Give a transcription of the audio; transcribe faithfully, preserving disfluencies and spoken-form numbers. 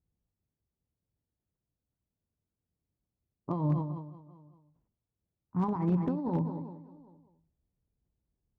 어. 아, 많이 또?